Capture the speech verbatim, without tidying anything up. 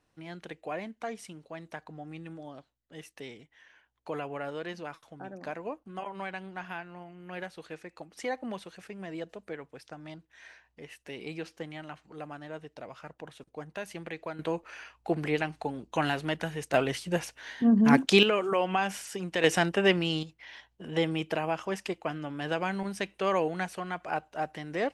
Tenía entre cuarenta y cincuenta como mínimo, este, colaboradores bajo mi Claro. cargo. No, no eran, ajá, no, no era su jefe, como, sí era como su jefe inmediato, pero pues también, este, ellos tenían la, la manera de trabajar por su cuenta, siempre y cuando cumplieran con, con las metas establecidas. Ujú. Aquí lo, lo más interesante de mi, de mi trabajo es que cuando me daban un sector o una zona a a atender,